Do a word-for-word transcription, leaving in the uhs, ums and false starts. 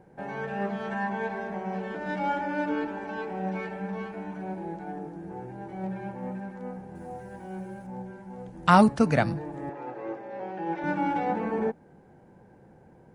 Autogram.